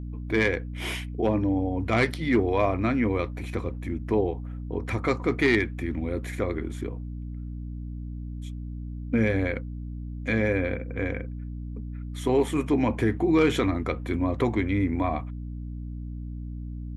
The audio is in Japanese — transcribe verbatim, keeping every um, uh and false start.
で、あの大企業は何をやってきたかっていうと、多角化経営っていうのをやってきたわけですよ。えーえーえー、そうすると、まあ、鉄鋼会社なんかっていうのは特に、まあ